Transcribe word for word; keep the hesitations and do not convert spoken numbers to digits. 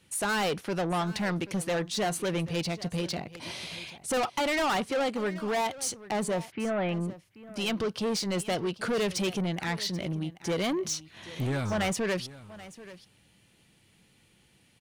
side for the long term because they're just living paycheck to paycheck. So I don't know. I feel like regret as a feeling, the implication is that we could have taken an action and we didn't. Yeah. When I sort of, when I sort of